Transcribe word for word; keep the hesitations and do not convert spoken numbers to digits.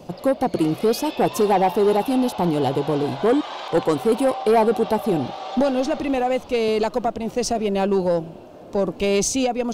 Copa Princesa coa chega da Federación Española de Voleibol, o Concello e a Deputación. Bueno, es la primera vez que la Copa Princesa viene a Lugo, porque sí habíamos